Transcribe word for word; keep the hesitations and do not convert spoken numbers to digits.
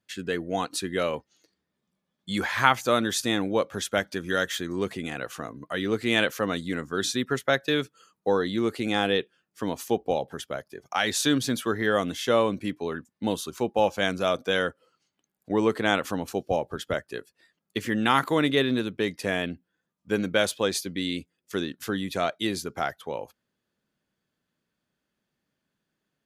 should they want to go, you have to understand what perspective you're actually looking at it from. Are you looking at it from a university perspective, or are you looking at it from a football perspective? I assume since we're here on the show and people are mostly football fans out there, we're looking at it from a football perspective. If you're not going to get into the Big Ten, then the best place to be for the for Utah is the Pac twelve.